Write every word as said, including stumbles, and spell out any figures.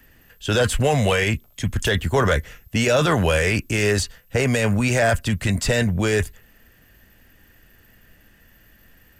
So that's one way to protect your quarterback. The other way is, hey, man, we have to contend with